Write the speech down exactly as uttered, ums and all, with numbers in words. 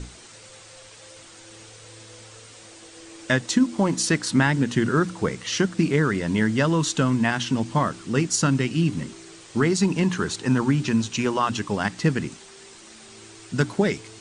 A two point six magnitude earthquake shook the area near Yellowstone National Park late Sunday evening, raising interest in the region's geological activity. The quake,